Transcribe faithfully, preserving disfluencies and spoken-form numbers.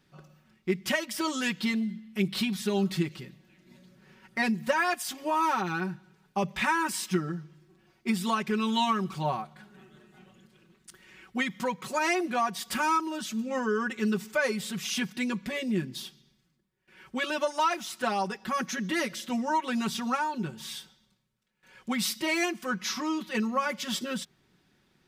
It takes a licking and keeps on ticking. And that's why a pastor is like an alarm clock. We proclaim God's timeless word in the face of shifting opinions. We live a lifestyle that contradicts the worldliness around us. We stand for truth and righteousness.